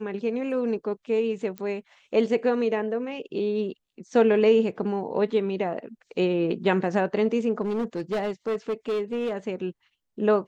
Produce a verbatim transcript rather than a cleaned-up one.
mal genio, lo único que hice fue, él se quedó mirándome y solo le dije como, oye, mira, eh, ya han pasado treinta y cinco minutos, ya después fue que decidí hacer lo